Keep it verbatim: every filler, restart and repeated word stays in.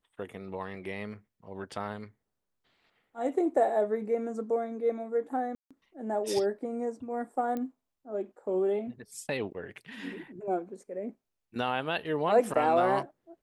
freaking boring game over time. I think that every game is a boring game over time, and that working is more fun. I like coding. Say work. No, I'm just kidding. No, I met your one I like friend Valorant. though.